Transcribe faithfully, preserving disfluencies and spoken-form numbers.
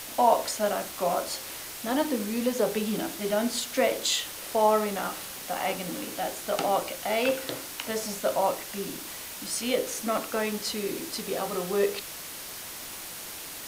arcs that I've got, none of the rulers are big enough. They don't stretch far enough diagonally. That's the arc A, this is the arc B. You see, it's not going to, to be able to work.